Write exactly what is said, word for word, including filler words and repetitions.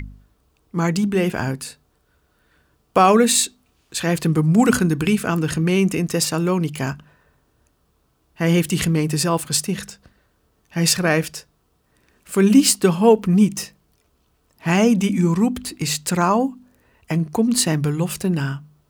Maar die bleef uit. Paulus schrijft een bemoedigende brief aan de gemeente in Thessalonica. Hij heeft die gemeente zelf gesticht. Hij schrijft: verlies de hoop niet. Hij die u roept is trouw en komt zijn belofte na.